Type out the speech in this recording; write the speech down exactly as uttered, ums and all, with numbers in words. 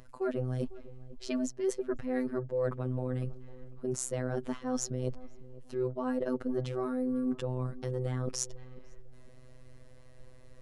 Accordingly, she was busy preparing her board one morning when Sarah, the housemaid, threw wide open the drawing room door and announced,